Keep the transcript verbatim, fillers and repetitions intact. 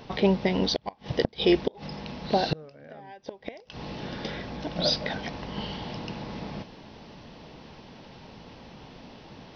knocking things off the table, but so, yeah. that's okay. I'm just gonna